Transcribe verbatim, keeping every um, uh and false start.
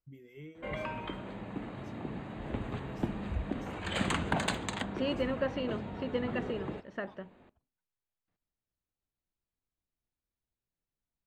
videos. Sí, tiene un casino, sí, tiene un casino, exacto.